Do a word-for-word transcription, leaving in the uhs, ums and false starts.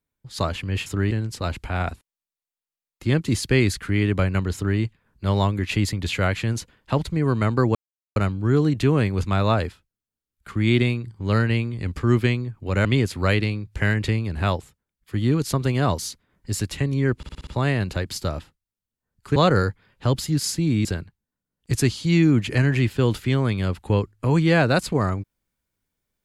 slash mission three slash path. The empty space created by number three, no longer chasing distractions, helped me remember what, what I'm really doing with my life. Creating, learning, improving, whatever. For me, it's writing, parenting, and health. For you, it's something else. It's the ten-year plan type stuff. Clutter helps you see. It's a huge energy-filled feeling of, quote, oh yeah, that's where I'm